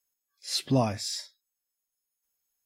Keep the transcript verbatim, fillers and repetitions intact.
Splice.